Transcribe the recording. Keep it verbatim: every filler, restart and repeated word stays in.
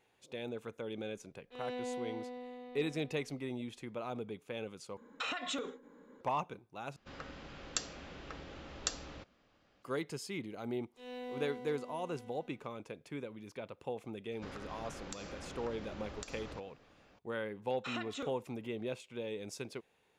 stand there for thirty minutes and take practice swings. It is going to take some getting used to, but I'm a big fan of it. So, popping last. Great to see, dude. I mean, there, there's all this Volpe content too that we just got to pull from the game, which is awesome. Like that story that Michael K told, where Volpe was pulled from the game yesterday, and since it